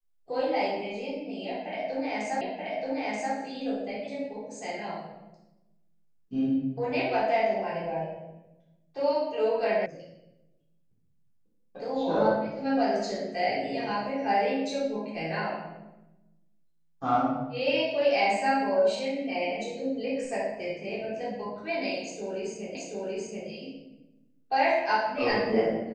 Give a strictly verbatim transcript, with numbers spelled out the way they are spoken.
कोई लाइब्रेरियन नहीं है, पर तुम्हें ऐसा तुम्हें ऐसा फील होता है कि जो बुक्स है ना, हम्म। उन्हें पता है तुम्हारे बारे में, तो ग्लो करने से। तो अच्छा। वहां पे तुम्हें पता चलता है कि यहाँ पे हर एक जो बुक है ना, हाँ। ये कोई ऐसा वर्जन है जो तुम लिख सकते थे, मतलब बुक में नहीं, स्टोरीज में नहीं, पर अपने ओके। अंदर।